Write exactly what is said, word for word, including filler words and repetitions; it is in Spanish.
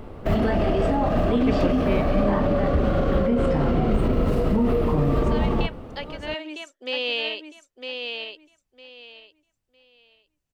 ¿Saben qué? Hay que saber que me, me, me